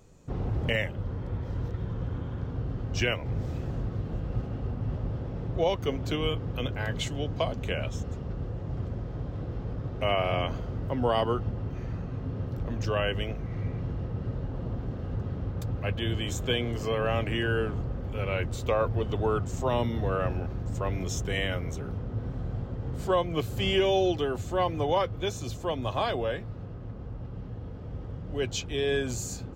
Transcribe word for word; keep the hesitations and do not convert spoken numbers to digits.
and gentlemen, welcome to a, an actual podcast. Uh, I'm Robert. I'm driving. I do these things around here that I start with the word from, where I'm from the stands or from the field or from the what. This is from the highway, which is